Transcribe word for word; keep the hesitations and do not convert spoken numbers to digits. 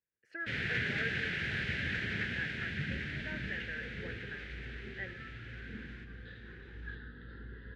serves a larger that conversation about gender is one dimension. And